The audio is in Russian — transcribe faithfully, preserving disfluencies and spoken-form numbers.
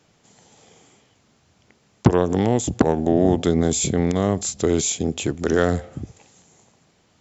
прогноз погоды на семнадцатое сентября